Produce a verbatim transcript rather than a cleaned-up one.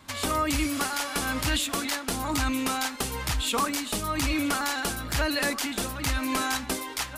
شوي من تشوي محمد شوي شوي من خلك جوي من